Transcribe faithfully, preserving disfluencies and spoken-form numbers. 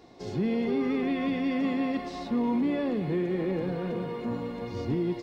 Sieh zu mir her, sieh